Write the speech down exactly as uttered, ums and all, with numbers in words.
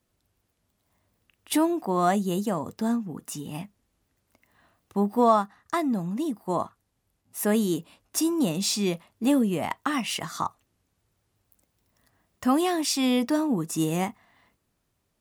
中国也有端午节，不过按农历过，所以今年是六月二十号。同样是端午节，